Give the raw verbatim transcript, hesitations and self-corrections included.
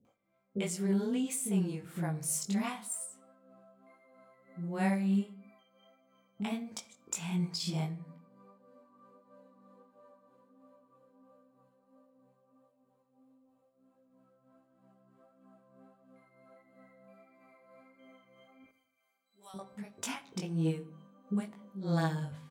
is releasing you from stress, worry, and tension. While protecting you with love.